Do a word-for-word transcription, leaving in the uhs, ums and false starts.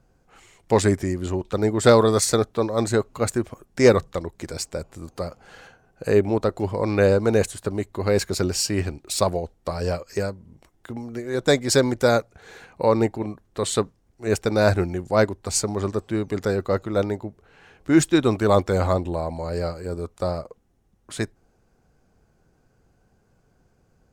positiivisuutta, niin kuin seurantassa nyt on ansiokkaasti tiedottanutkin tästä, että tota, ei muuta kuin onnea ja menestystä Mikko Heiskaselle siihen savottaa. Ja, ja jotenkin se, mitä olen niin kuin tuossa miestä nähnyt, niin vaikuttaa semmoiselta tyypiltä, joka kyllä niin kuin pystyy tuon tilanteen handlaamaan ja, ja tota, sitten